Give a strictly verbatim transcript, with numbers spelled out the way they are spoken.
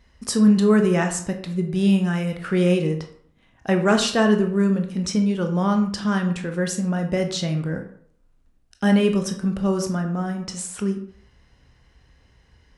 To endure the aspect of the being I had created, I rushed out of the room and continued a long time traversing my bedchamber, unable to compose my mind to sleep.